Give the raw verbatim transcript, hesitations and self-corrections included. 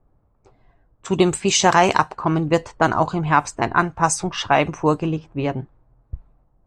Zu dem Fischereiabkommen wird dann auch im Herbst ein Anpassungsschreiben vorgelegt werden.